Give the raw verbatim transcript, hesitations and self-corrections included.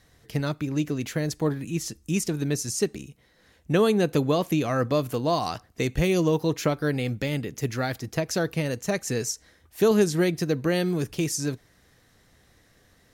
cannot be legally transported east, east of the Mississippi. Knowing that the wealthy are above the law, they pay a local trucker named Bandit to drive to Texarkana, Texas, fill his rig to the brim with cases of